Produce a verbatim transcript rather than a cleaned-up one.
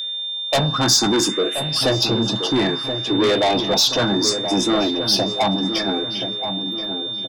Empress Elizabeth sent him to Kiev to realize Rostrena's design of Saint Armand Church.